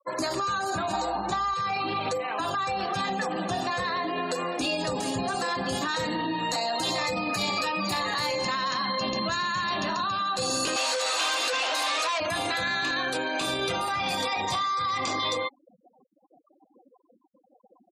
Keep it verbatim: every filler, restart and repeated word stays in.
จะมองลงได้ทำไมแค่หนุ่มเท่านั้นที่หนุ่มก็มาที่ทันแต่วินัยเป็นรังชายตาว่าน้องใช่รักนาด้วยใจฉัน